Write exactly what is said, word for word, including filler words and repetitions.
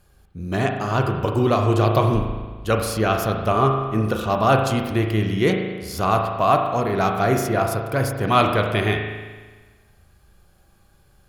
میں آگ بگولا ہو جاتا ہوں جب سیاست داں انتخابات جیتنے کے لیے ذات پات اور علاقائی سیاست کا استعمال کرتے ہیں۔